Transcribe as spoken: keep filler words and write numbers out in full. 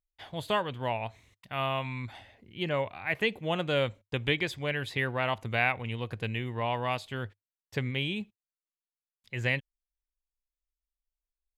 we'll start with Raw. Um, you know, I think one of the, the biggest winners here right off the bat, when you look at the new Raw roster, to me, is Andrew.